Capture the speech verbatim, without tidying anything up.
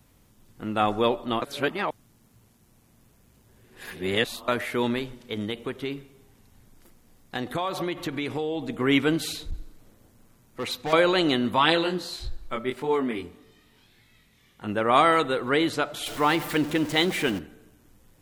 and thou wilt not threaten. Mayest thou show me iniquity, and cause me to behold the grievance, for spoiling and violence are before me, and there are that raise up strife and contention,